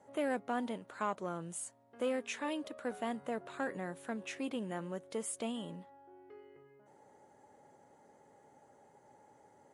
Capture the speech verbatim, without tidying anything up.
their abundant problems, they are trying to prevent their partner from treating them with disdain.